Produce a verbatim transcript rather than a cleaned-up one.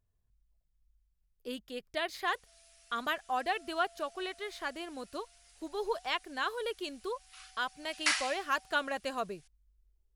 এই কেকটার স্বাদ আমার অর্ডার দেওয়া চকোলেটের স্বাদের মতো হুবহু এক না হলে কিন্তু আপনাকেই পরে হাত কামড়াতে হবে!